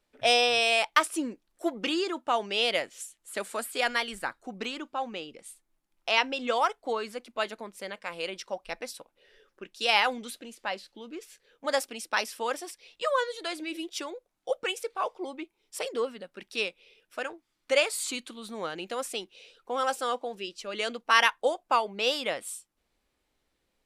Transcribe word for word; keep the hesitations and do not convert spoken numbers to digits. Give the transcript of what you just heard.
É, assim, cobrir o Palmeiras, se eu fosse analisar, cobrir o Palmeiras é a melhor coisa que pode acontecer na carreira de qualquer pessoa. Porque é um dos principais clubes, uma das principais forças, e o ano de dois mil e vinte e um, o principal clube, sem dúvida, porque foram três títulos no ano. Então, assim, com relação ao convite, olhando para o Palmeiras,